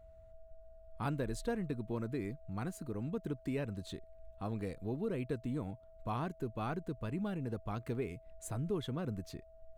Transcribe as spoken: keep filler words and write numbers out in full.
அந்த ரெஸ்டாரண்ட்டுக்கு போனது மனசுக்கு ரொம்ப திருப்தியா இருந்துச்சு. அவங்க ஒவ்வொரு ஐட்டத்தையும் பார்த்து பார்த்து பரிமாறினத பாக்கவே சந்தோஷமா இருந்துச்சு.